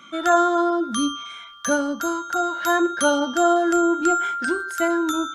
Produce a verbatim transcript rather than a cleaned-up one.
Rogi, kogo kocham, kogo lubię, rzucę mu